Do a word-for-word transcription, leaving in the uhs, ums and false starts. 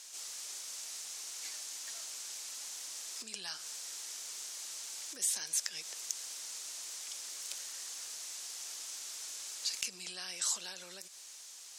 מילה בסנסקריט שכמילה יכולה לא להגיד